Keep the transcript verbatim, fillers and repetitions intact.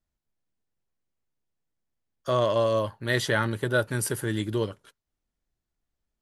اه اه اه ماشي يا عم، كده اتنين صفر ليك، دورك.